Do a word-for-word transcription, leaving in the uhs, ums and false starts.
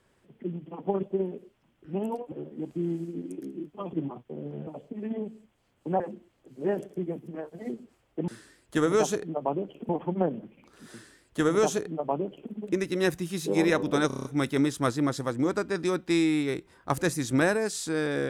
un transporte neu γιατί πώς είμαστε, αστήρι, να δέστη για την αρχή και βεβαίως να παλέψουμε μορφωμένους. Και βεβαίως είναι και μια ευτυχή συγκυρία που τον έχουμε και εμείς μαζί μας, Σεβασμιότατε, διότι αυτές τις μέρες